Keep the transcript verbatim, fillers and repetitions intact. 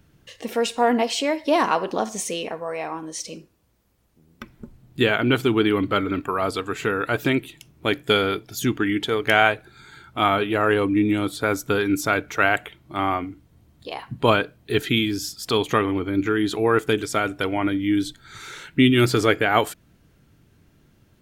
The first part of next year? Yeah, I would love to see Arroyo on this team. Yeah, I'm definitely with you on better than Peraza for sure. I think like the, the super util guy, uh, Yario Munoz has the inside track. Um, yeah. But if he's still struggling with injuries, or if they decide that they want to use Munoz as like the outfield,